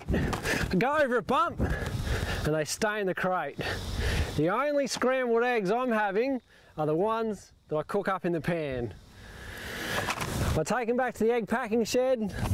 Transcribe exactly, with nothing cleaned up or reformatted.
I go over a bump and they stay in the crate. The only scrambled eggs I'm having are the ones that I cook up in the pan. I take them back to the egg packing shed.